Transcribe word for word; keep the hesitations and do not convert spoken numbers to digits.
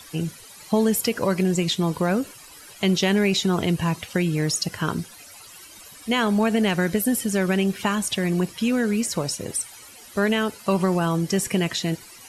holistic organizational growth, and generational impact for years to come. Now, more than ever, businesses are running faster and with fewer resources. Burnout, overwhelm, disconnection,